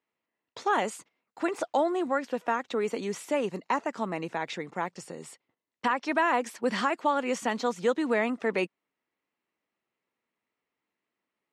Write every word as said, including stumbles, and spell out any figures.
Plus, Quince only works with factories that use safe and ethical manufacturing practices. Pack your bags with high-quality essentials you'll be wearing for vacation.